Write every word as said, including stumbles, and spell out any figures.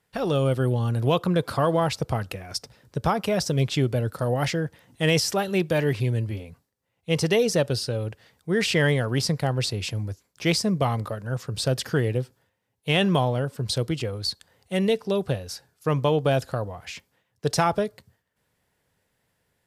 Hello, everyone, and welcome to Car Wash the Podcast, the podcast that makes you a better car washer and a slightly better human being. In today's episode, we're sharing our recent conversation with Jason Baumgartner from Suds Creative, Ann Mahler from Soapy Joe's, and Nick Lopez from Bubble Bath Car Wash. The topic?